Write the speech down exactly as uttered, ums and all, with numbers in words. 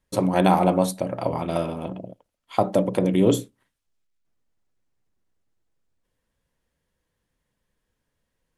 معينة على ماستر أو على حتى بكالوريوس.